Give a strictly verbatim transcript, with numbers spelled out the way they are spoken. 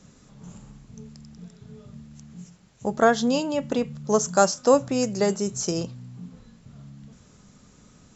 упражнения при плоскостопии для детей